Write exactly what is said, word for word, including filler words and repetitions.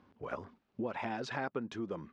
Well, what has happened to them?